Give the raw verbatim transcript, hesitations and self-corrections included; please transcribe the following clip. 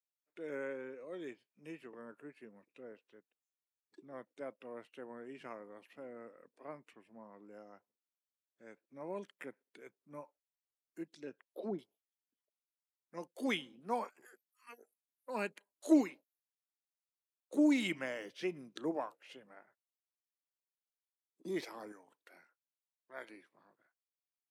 oli niisugune küsimus tõesti, et noh, teatavasti mu isa elas Prantsusmaal ja et no volk, et, et no ütle, et kui. No kui, no, no et kui, kui me sind lubaksime isa juurde välismaale.